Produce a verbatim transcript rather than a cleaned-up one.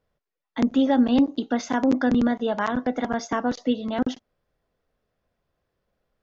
Antigament hi passava un camí medieval que travessava els Pirineus per Aragó.